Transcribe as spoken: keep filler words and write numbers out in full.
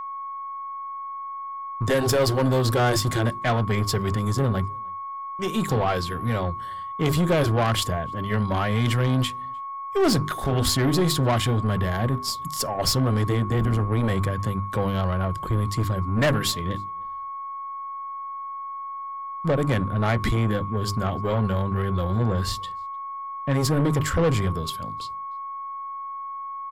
Denzel's one of those guys. He kind of elevates everything. He's in it like The Equalizer. You know, if you guys watch that and you're my age range, it was a cool series. I used to watch it with my dad. It's it's awesome. I mean, they, they, there's a remake, I think, going on right now with Queen Latifah. I've never seen it. But again, an I P that was not well known, very low on the list. And he's going to make a trilogy of those films.